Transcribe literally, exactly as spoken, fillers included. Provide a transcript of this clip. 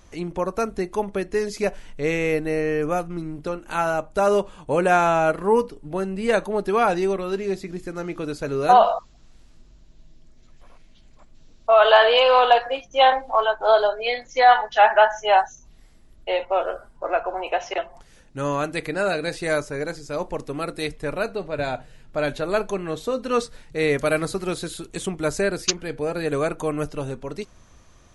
importante competencia en el bádminton adaptado. Hola Ruth, buen día, ¿cómo te va? Diego Rodríguez y Cristian D'Amico te saludan. Oh. Hola Diego, hola Cristian, hola a toda la audiencia, muchas gracias eh, por, por la comunicación. No, antes que nada, gracias gracias a vos por tomarte este rato para para charlar con nosotros. Eh, para nosotros es, es un placer siempre poder dialogar con nuestros deportistas.